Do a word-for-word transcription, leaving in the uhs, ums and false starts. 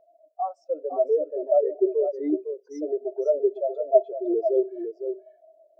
astfel de momente în care cu toții să ne bucurăm de ceea ce face Dumnezeu.